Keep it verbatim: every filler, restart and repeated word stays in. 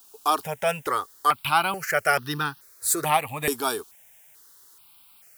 अर्थतन्त्र अठारौं शताब्दीमा सुधार हुँदै गयो।